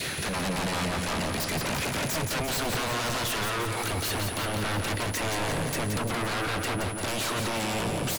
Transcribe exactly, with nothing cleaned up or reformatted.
Chcem som sa naznačil, keď sa spomínam také tie dobré návraty, príchody,